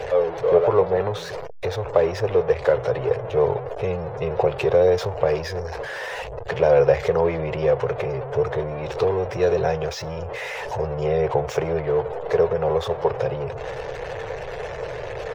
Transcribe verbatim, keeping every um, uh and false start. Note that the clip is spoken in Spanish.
yo por lo menos esos países los descartaría. Yo en, en cualquiera de esos países la verdad es que no viviría, porque, porque vivir todos los días del año así, con nieve, con frío, yo creo que no lo soportaría.